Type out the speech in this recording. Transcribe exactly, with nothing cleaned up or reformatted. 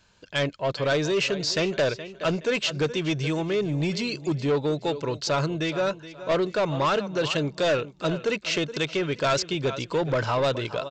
And authorisation centre अंतरिक्ष गतिविधियों में निजी उद्योगों को प्रोत्साहन देगा और उनका मार्गदर्शन कर अंतरिक्ष क्षेत्र के विकास की गति को बढ़ावा देगा।